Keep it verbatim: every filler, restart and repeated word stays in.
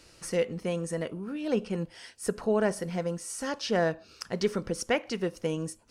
certain things, and it really can support us in having such a, a different perspective of things.